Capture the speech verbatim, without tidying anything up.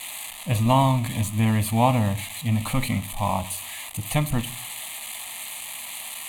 As long as there is water in a cooking pot, the temperature